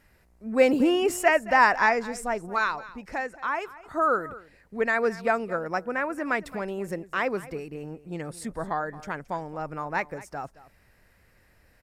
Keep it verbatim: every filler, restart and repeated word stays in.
when he said that, I was just like, wow, because I've heard when I was younger, like when I was in my twenties and I was dating, you know, super hard and trying to fall in love and all that good stuff,